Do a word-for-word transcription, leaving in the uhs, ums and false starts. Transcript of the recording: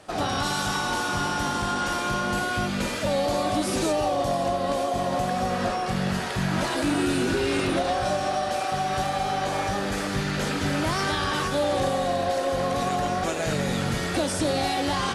Kasi